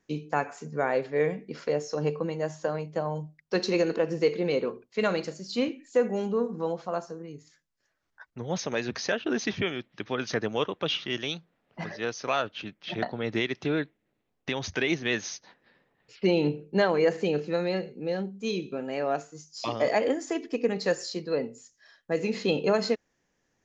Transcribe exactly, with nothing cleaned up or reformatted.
de Taxi Driver e foi a sua recomendação, então tô te ligando para dizer primeiro, finalmente assisti, segundo, vamos falar sobre isso. Nossa, mas o que você acha desse filme? Depois você demorou pra assistir ele, hein? Fazia, sei lá, eu te, te recomendei ele tem, tem uns três meses. Sim, não, e assim, o filme é meio, meio antigo, né? Eu assisti, Aham. eh, eu não sei por que que eu não tinha assistido antes, mas enfim, eu achei